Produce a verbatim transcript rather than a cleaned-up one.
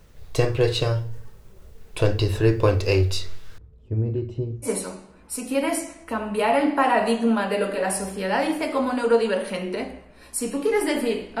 Temperature twenty-three point eight. Humidity. Es eso. Si quieres cambiar el paradigma de lo que la sociedad dice como neurodivergente, si tú quieres decir